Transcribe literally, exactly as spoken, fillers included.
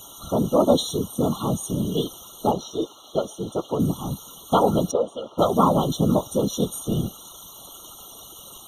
很多的时间和心力，但是就是这不难。当我们就是渴望完成某件事情，